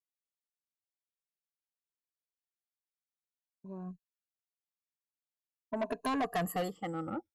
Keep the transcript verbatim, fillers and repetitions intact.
Wow. Como que todo lo cancerígeno, ¿no?